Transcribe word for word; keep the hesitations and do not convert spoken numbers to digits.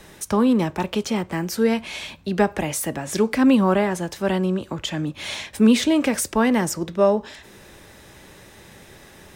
Stojí na parkete a tancuje iba pre seba, s rukami hore a zatvorenými očami. V myšlienkach spojená s hudbou